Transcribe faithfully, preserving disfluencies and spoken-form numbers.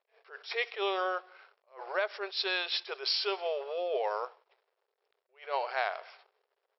particular references to the Civil War we don't have.